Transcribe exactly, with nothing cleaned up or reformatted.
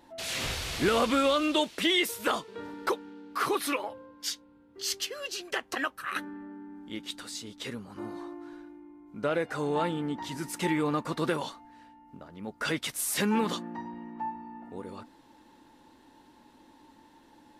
ラブ&ピースだ。こ、コスロ、ち、地球人だったのか。生きとし生ける者を誰かを安易に傷つけるようなことでは何も解決せんのだ。俺は